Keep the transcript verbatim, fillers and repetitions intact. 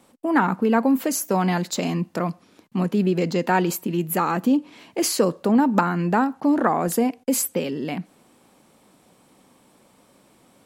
un'aquila con festone al centro, motivi vegetali stilizzati e sotto una banda con rose e stelle.